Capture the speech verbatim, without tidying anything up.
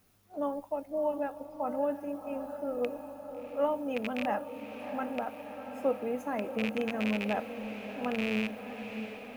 น้องขอโทษแบบขอโทษจริง ๆ คือรอบนี้มันแบบ มันแบบสุดวิสัยจริง ๆ อะ มันแบบ มัน